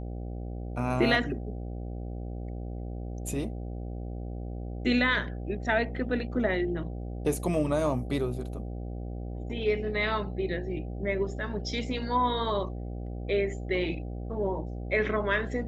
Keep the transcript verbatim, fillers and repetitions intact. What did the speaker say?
Sí, Ah, la, sí. sí la, ¿sabe qué película es? No. Es como una de vampiros, ¿cierto? Sí, es una de vampiros, sí. Me gusta muchísimo, este, como el romance